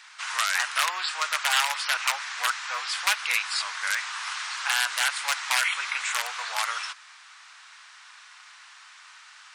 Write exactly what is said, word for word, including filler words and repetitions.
Right. And those were the valves that helped work those floodgates. Okay. And that's what partially controlled the water